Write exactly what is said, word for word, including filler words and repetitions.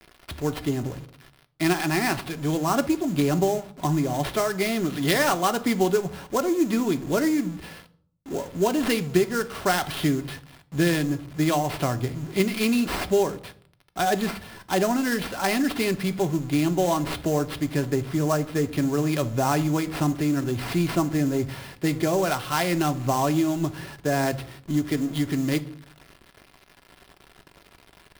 sports gambling. And I, and I asked, do a lot of people gamble on the All-Star game? Was, yeah, a lot of people do. What are you doing? What are you? What, what is a bigger crapshoot than the All-Star game in any sport? I just, I don't understand. I understand people who gamble on sports because they feel like they can really evaluate something, or they see something and they, they go at a high enough volume that you can, you can make